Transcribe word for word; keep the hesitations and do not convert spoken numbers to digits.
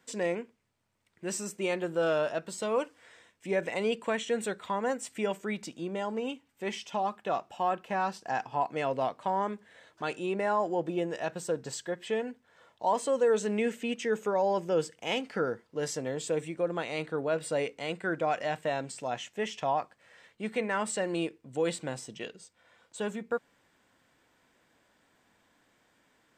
listening. This is the end of the episode. If you have any questions or comments, feel free to email me, fishtalk dot podcast at hotmail dot com. My email will be in the episode description. Also, there is a new feature for all of those Anchor listeners. So if you go to my Anchor website, anchor dot f m slash fishtalk, you can now send me voice messages. So if you prefer